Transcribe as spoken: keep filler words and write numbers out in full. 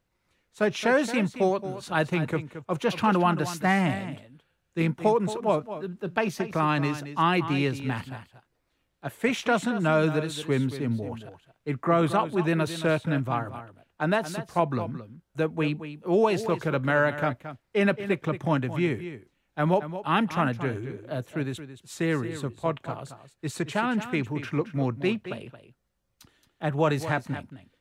So it shows the importance, I think, of, of just trying to understand the importance of, well, the, the basic line is ideas matter. A fish doesn't know that it swims in water. It grows up within a certain environment. And that's the problem, that we always look at America in a particular point of view. And what I'm trying to do uh, through this series of podcasts is to challenge people to look more deeply at what is happening.